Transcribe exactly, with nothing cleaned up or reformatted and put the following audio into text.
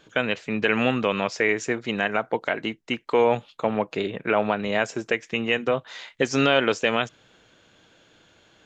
En el fin del mundo, no sé, ese final apocalíptico, como que la humanidad se está extinguiendo, es uno de los temas